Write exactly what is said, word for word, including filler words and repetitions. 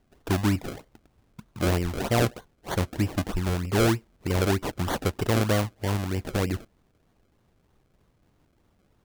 Tubite. De-a intrat, sacrificii amândoi, i-au expus pe trona oamenii cu